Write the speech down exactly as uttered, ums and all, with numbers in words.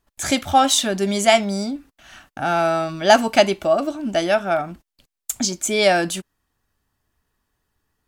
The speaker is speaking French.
très proche de mes amis, euh, l'avocat des pauvres. D'ailleurs, euh, j'étais euh, du